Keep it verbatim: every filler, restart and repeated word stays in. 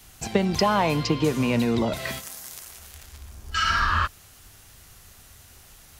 It's been dying to give me a new look.